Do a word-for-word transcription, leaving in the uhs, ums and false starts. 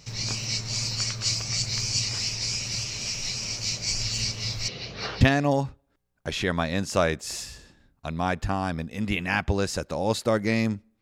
Channel. I share my insights on my time in Indianapolis at the All-Star Game.